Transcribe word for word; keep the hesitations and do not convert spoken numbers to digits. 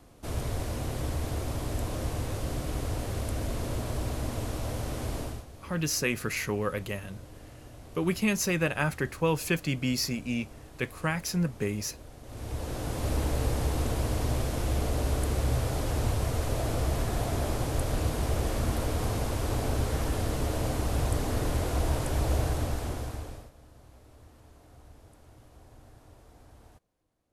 Hard to say for sure again, but we can't say that after twelve fifty B C E, the cracks in the base